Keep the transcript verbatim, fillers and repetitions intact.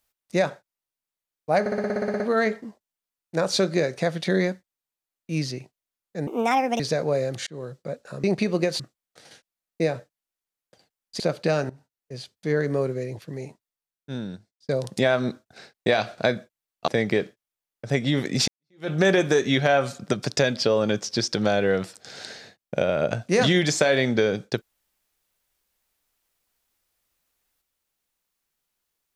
Yeah. Library, not so good. Cafeteria, easy. And not everybody is that way, I'm sure. But um, seeing people get, some, yeah, stuff done is very motivating for me. Hmm. So yeah, I'm, yeah, I, I think it. I think you've you've admitted that you have the potential, and it's just a matter of uh, yeah. you deciding to to.